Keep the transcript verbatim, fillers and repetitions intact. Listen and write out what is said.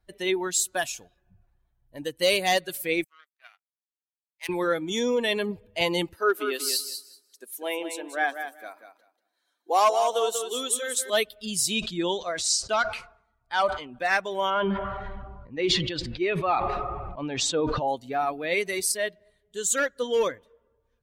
that they were special and that they had the favor of God and were immune and, and impervious to the flames and wrath of God. While all those losers like Ezekiel are stuck out in Babylon and they should just give up on their so-called Yahweh, they said, desert the Lord.